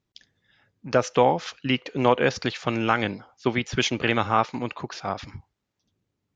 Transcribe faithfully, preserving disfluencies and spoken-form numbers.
Das Dorf liegt nordöstlich von Langen sowie zwischen Bremerhaven und Cuxhaven.